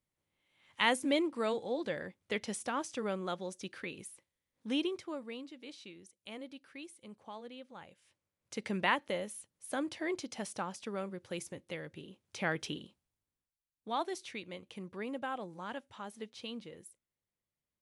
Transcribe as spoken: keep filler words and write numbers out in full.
As men grow older, their testosterone levels decrease, leading to a range of issues and a decrease in quality of life. To combat this, some turn to testosterone replacement therapy, T R T. While this treatment can bring about a lot of positive changes,